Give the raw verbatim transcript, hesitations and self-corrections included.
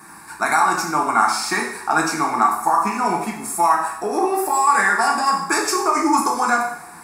Like, I'll let you know when I shit. I'll let you know when I fart. Cause you know when people fart, oh, fart there. Like that bitch, you know you was the one that